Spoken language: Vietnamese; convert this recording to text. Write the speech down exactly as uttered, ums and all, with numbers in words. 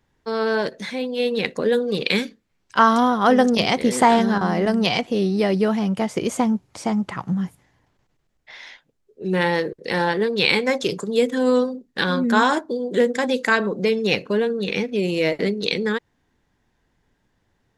Ờ, hay nghe nhạc của Lân Nhã. Ờ, ở Lân Lân Nhã thì Nhã sang ờ, rồi, Lân Nhã thì giờ vô hàng ca sĩ sang sang trọng rồi. mà ờ, Lân Nhã nói chuyện cũng dễ thương. Ờ, Ừ. có Linh có đi coi một đêm nhạc của Lân Nhã thì ờ, Lân Nhã nói